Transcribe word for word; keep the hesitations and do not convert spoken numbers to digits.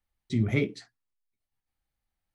do you hate?